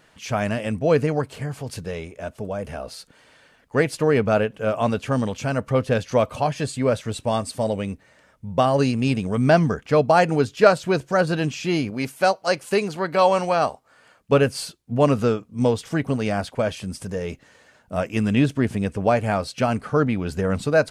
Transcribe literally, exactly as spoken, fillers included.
China. And boy, they were careful today at the White House. Great story about it uh, on the terminal. China protests draw cautious U S response following Bali meeting. Remember, Joe Biden was just with President Xi. We felt like things were going well. But it's one of the most frequently asked questions today uh, in the news briefing at the White House. John Kirby was there, and so that's